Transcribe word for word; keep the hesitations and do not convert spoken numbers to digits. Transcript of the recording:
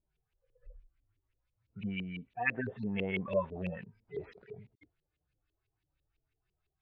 the address and name of Lynn, basically.